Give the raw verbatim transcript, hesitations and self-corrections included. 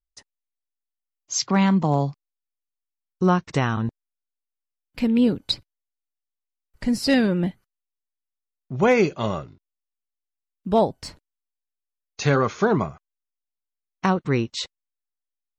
scramble, lockdown, commute, consume, weigh on, bolt, terra firma, outreach,